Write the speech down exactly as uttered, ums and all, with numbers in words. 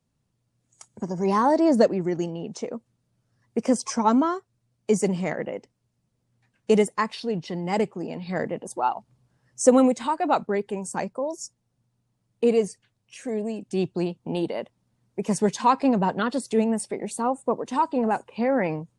But the reality is that we really need to, because trauma is inherited. It is actually genetically inherited as well. So when we talk about breaking cycles, it is truly deeply needed, because we're talking about not just doing this for yourself, but we're talking about caring